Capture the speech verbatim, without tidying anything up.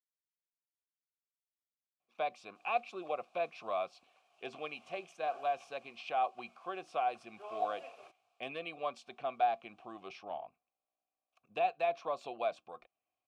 affects him. Actually, what affects Russ is when he takes that last second shot, we criticize him for it, and then he wants to come back and prove us wrong. That, that's Russell Westbrook.